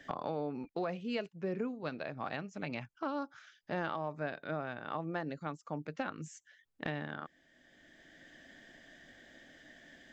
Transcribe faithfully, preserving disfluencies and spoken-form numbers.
och, och är helt beroende, ja, än så länge, ha, av, av människans kompetens.